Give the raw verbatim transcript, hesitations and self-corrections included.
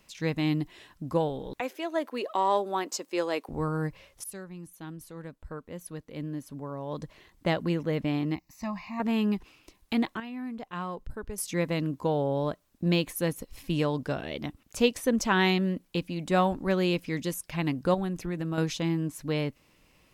driven goals. I feel like we all want to feel like we're serving some sort of purpose within this world that we live in. So having an ironed out, purpose-driven goal makes us feel good. Take some time if you don't really, if you're just kind of going through the motions with